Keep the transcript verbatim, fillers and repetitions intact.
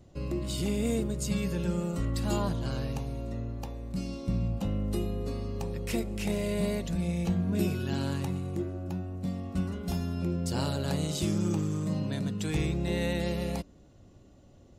ये में चीज़ लो ठा लाई खे खे द्वे में लाई जाला यू में में द्वे ने